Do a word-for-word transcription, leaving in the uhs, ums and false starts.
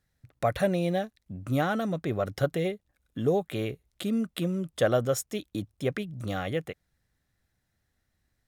पठनेन ज्ञानमपि वर्धते लोके किं किं चलदस्ति इत्यपि ज्ञायते ।